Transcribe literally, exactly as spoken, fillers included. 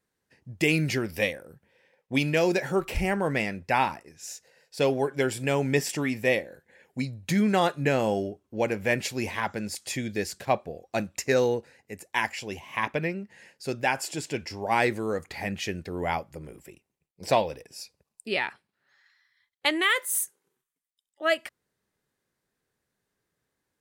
danger there. We know that her cameraman dies, so we're, there's no mystery there. We do not know what eventually happens to this couple until it's actually happening. So that's just a driver of tension throughout the movie. That's all it is. Yeah. And that's, like,